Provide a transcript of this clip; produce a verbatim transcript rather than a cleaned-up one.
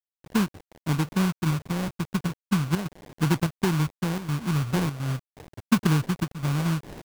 fait en détail ce matin, c'est ce qu'il suivait de départir le sol et la belle psychologique équivalente